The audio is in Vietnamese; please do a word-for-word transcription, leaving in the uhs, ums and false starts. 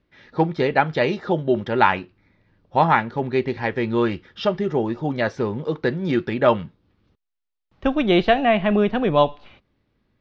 Khống chế đám cháy không bùng trở lại. Hỏa hoạn không gây thiệt hại về người, song thiêu rụi khu nhà xưởng ước tính nhiều tỷ đồng. Thưa quý vị, sáng nay hai mươi tháng mười một,